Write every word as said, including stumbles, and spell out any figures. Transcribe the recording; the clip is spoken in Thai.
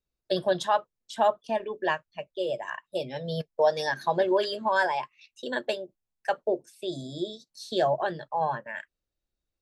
เป็นคนชอบชอบแค่รูปลักษณ์แพ็กเกจอะเห็นมันมีตัวหนึ่งอะเขาไม่รู้ว่ายี่ห้ออะไรอะที่มันเป็นกระปุกสีเขียวอ่อนๆอะ